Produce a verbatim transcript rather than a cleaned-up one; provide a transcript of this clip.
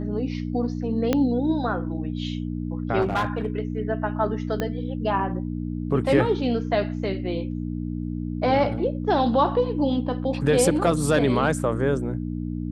no escuro, sem nenhuma luz. Porque Caraca. o barco ele precisa estar com a luz toda desligada. Por quê? Você imagina o céu que você vê. É, então, boa pergunta. Porque, Deve ser por causa dos sei. animais, talvez, né?